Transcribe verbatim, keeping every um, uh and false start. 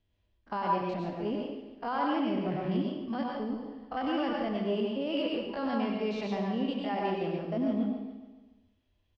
ಕಾರ್ಯಕ್ಷಮತೆ, ಕಾರ್ಯನಿರ್ವಹಣೆ ಮತ್ತು ಪರಿವರ್ತನೆಗೆ ಹೇಗೆ ಉತ್ತಮ ನಿರ್ದೇಶನ ನೀಡಿದ್ದಾರೆ ಎಂಬುದನ್ನು